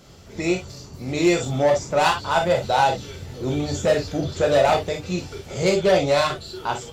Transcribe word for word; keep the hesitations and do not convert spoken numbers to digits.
ter mesmo, mostrar a verdade. E o Ministério Público Federal tem que reganhar as